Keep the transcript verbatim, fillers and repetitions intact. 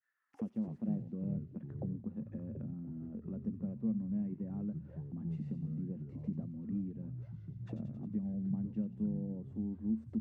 Faceva freddo, eh, perché comunque eh, la temperatura non era ideale, ma ci siamo divertiti da morire. Cioè, abbiamo mangiato sul rooftop